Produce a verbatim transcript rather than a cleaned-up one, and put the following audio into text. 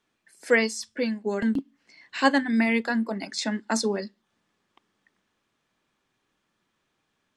Fresh Spring Waterby had an American connection as well.